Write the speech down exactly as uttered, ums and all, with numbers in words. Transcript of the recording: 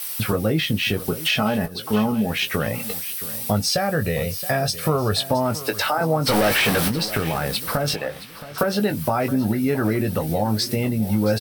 relationship with China has grown more strained. On Saturday, asked for a response to Taiwan's election of Mister Lai as president, President Biden reiterated the long-standing U S